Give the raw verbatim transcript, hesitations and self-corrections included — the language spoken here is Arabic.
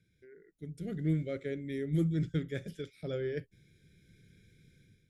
كنت مجنون بقى كأني مدمن بجد الحلويات.